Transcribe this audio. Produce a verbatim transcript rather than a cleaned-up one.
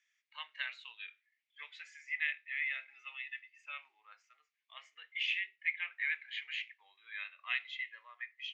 Tam tersi oluyor. Yoksa siz yine eve geldiğiniz zaman yine bilgisayarla uğraşsanız aslında işi tekrar eve taşımış gibi oluyor. Yani aynı şey devam etmiş